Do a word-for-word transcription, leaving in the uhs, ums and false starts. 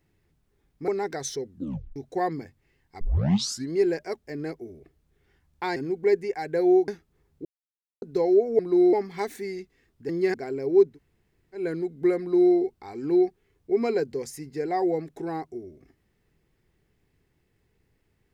Mena gasɔ dukɔa me si míele ene o. Anye nugblẽdii aɖewo dɔ wo wɔm loo hafi nye gale wo do hele nu gblẽm loo alo womele dɔ si dze la wɔm kura o.